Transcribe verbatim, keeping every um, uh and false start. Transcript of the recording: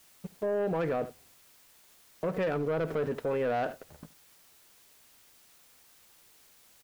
Oh my god. Okay, I'm glad I played to twenty of that.